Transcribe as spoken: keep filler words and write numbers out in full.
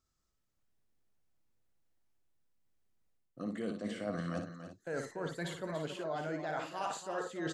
I'm good. Thanks for having me, man. Hey, of course. Thanks for coming on the show. I know you got a hot start to your